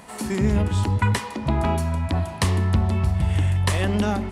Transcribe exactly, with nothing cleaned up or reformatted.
feels. And I